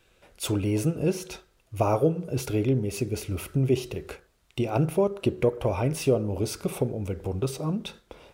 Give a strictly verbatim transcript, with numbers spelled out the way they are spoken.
Zu lesen ist: Warum ist regelmäßiges Lüften wichtig? Die Antwort gibt Doktor Heinz-Jörn Moriske vom Umweltbundesamt.